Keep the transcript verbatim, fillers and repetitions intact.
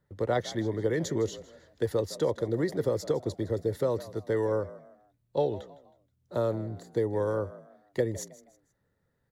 But actually, when we got into it, they felt stuck. And the reason they felt stuck was because they felt that they were old and they were getting